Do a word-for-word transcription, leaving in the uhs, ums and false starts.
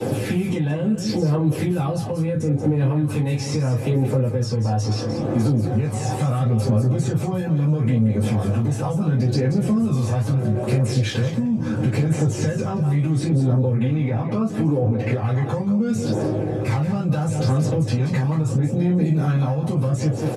viel gelernt, wir haben viel ausprobiert und wir haben für nächstes Jahr auf jeden Fall eine bessere Basis. So, jetzt verrat uns mal, du bist ja vorher im Lamborghini gefahren, du bist auch in der D T M gefahren, also das heißt, du kennst die Strecken, du kennst das Setup, wie du es im Lamborghini gehabt hast, wo du auch mit klargekommen bist. Kann man das transportieren, kann man das mitnehmen in ein Auto, was jetzt